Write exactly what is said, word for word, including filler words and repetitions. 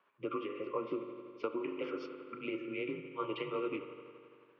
The project has also supported efforts to place Made on the ten dollar bill.